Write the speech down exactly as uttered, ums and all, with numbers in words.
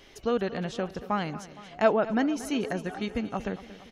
exploded in a show of defiance at what many see as the creeping author.